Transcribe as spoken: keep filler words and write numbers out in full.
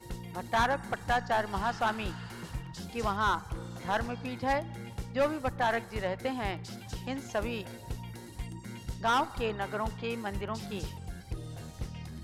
भट्टारक पट्टाचार्य महास्वामी जी की वहाँ धर्मपीठ है। जो भी भट्टारक जी रहते हैं इन सभी गांव के नगरों के मंदिरों की